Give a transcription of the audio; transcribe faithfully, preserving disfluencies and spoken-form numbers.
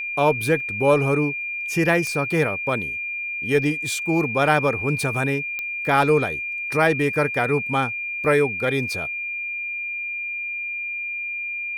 Object बलहरू छिराइसकेर पनि यदि स्कोर बराबर हुन्छ भने कालोलाई टाइब्रेकरका रूपमा प्रयोग गरिन्छ।